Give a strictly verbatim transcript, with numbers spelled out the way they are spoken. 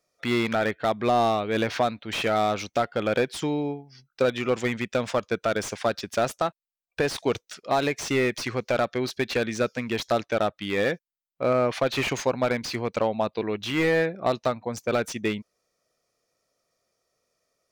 piei în are cabla elefantul și a ajuta călărețul. Dragilor, vă invităm foarte tare să faceți asta. Pe scurt, Alex e psihoterapeut specializat în gestalt terapie, face și o formare în psihotraumatologie, alta în constelații de